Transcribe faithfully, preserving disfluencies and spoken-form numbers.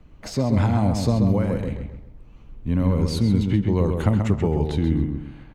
somehow, some way. You know, as soon as people are comfortable to